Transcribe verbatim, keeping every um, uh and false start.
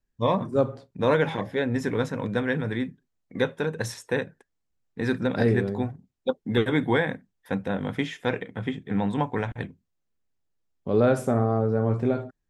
اه. بالظبط. ده راجل حرفيا نزل مثلا قدام ريال مدريد، جاب ثلاث اسيستات. نزل قدام ايوه اتلتيكو، ايوه. جاب جاب اجوان. فانت ما فيش فرق، ما فيش، المنظومه كلها حلوه. والله لسه انا زي ما قلت لك